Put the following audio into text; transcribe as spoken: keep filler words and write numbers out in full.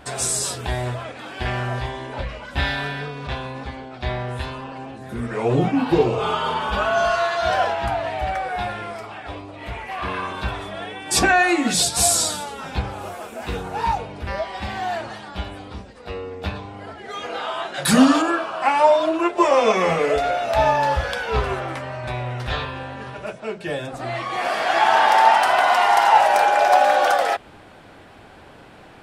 Tastes. Good on the bird. Okay, that's it.